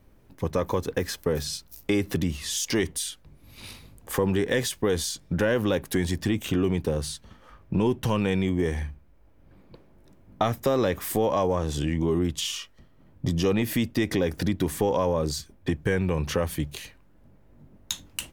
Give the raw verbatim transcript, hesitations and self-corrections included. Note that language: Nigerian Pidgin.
Port Harcourt Express A three straight. From the express, drive like twenty-three kilometers, no turn anywhere. After like four hours, you go reach. The journey fee take like three to four hours, depend on traffic.